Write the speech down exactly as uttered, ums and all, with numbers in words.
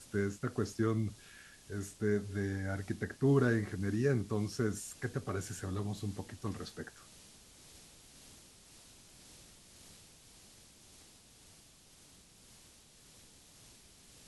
este, esta cuestión este, de arquitectura, ingeniería. Entonces, ¿qué te parece si hablamos un poquito al respecto?